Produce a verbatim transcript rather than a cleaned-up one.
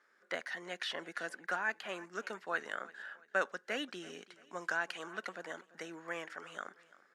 that connection, because God came looking for them. But what they did when God came looking for them, they ran from him.